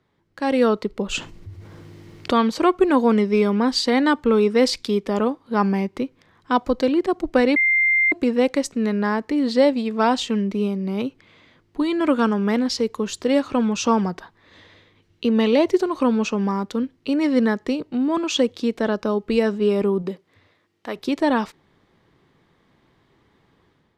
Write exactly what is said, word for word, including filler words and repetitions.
Καριότυπος. Το ανθρώπινο γονιδίωμα σε ένα απλοειδές κύτταρο, γαμέτη, αποτελείται από περίπου επί δέκα στην ενάτη ζεύγη βάσεων ντι εν έι που είναι οργανωμένα σε είκοσι τρία χρωμοσώματα. Η μελέτη των χρωμοσωμάτων είναι δυνατή μόνο σε κύτταρα τα οποία διαιρούνται. Τα κύτταρα αυτά